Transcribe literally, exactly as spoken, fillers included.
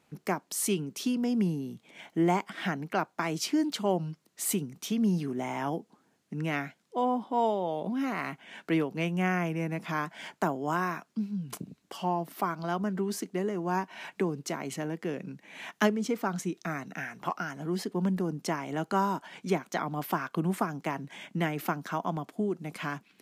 กับสิ่งที่ไม่มีและหันกลับไปชื่นชมสิ่งที่มีอยู่แล้วเป็นไงโอ้โหประโยคง่ายๆเนี่ยนะคะแต่ว่าพอฟังแล้วมันรู้สึกได้เลยว่าโดนใจซะเหลือเกินไอ้ไม่ใช่ฟังสิอ่านอ่านเพราะอ่านแล้วรู้สึกว่ามันโดนใจแล้วก็อยากจะเอามาฝากคุณผู้ฟังกันในฟังเขาเอามาพูดนะคะ